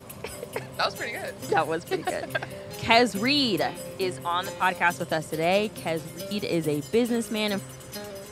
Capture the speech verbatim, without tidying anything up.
That was pretty good. That was pretty good. Kez Reed is on the podcast with us today. Kez Reed is a businessman and